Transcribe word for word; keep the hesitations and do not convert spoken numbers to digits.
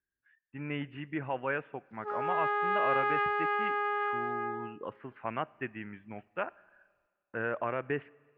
dinleyiciyi bir havaya sokmak ama aslında arabeskteki şu asıl sanat dediğimiz nokta e, arabesk